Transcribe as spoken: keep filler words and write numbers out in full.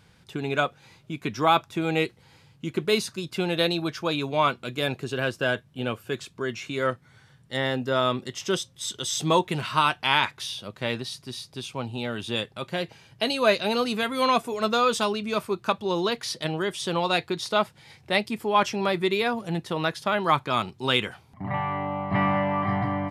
tuning it up. You could drop tune it. You could basically tune it any which way you want, again, because it has that, you know, fixed bridge here. And um, it's just a smoking hot axe, okay? This this this one here is it, okay? Anyway, I'm going to leave everyone off with one of those. I'll leave you off with a couple of licks and riffs and all that good stuff. Thank you for watching my video, and until next time, rock on. Later.